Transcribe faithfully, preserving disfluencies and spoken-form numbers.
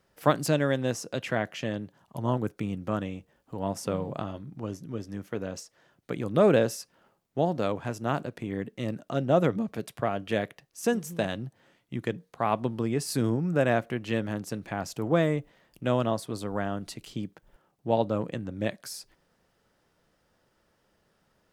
front and center in this attraction, along with Bean Bunny, who also um, was was new for this. But you'll notice Waldo has not appeared in another Muppets project since mm-hmm. then. You could probably assume that after Jim Henson passed away, no one else was around to keep Waldo in the mix.